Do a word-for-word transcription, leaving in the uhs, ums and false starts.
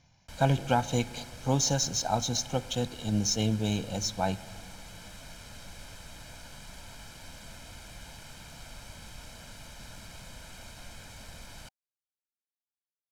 Calligraphic process is also structured in the same way as white.